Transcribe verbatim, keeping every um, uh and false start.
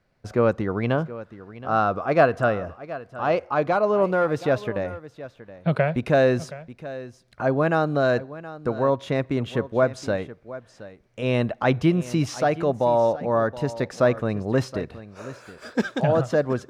Go at the arena. Go at the arena. Uh, but I got to tell you, uh, I got to tell you, I, I got a little I, nervous I yesterday. Little nervous yesterday. Okay. Because okay. because I went on the I went on the, the World Championship, the World website, Championship website, and I didn't and see cycle ball or artistic cycling, or artistic listed. Cycling listed. All it said was